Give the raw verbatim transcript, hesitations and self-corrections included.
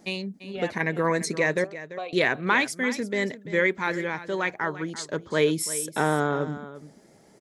but kind of growing together. But yeah, my experience has been very positive. I feel like I reached a place um